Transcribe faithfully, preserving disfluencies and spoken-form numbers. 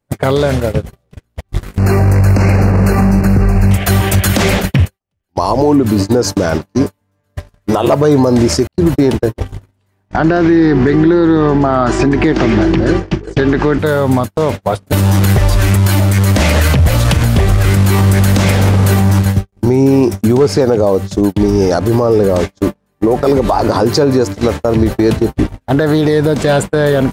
కళ్ళేం కాదు. మామూలు business man కి నలభై మంది సెక్యూరిటీ ఏంటంటే అంటే అది బెంగళూరు మా సిండికేట్ ఉందండి. సిండికేట్ మొత్తం ఫస్ట్ మీ యువసేన కావచ్చు, మీ అభిమానులు కావచ్చు, లోకల్ గా బాగా హల్చల్ చేస్తున్నారు సార్ మీ పేరు చెప్పి. అంటే వీడు ఏదో చేస్తే